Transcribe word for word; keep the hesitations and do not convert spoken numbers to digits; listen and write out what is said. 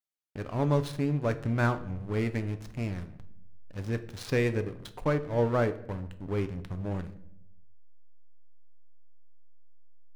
It almost seemed like the mountain waving its hand, as if to say that it was quite all right for him to wait until morning.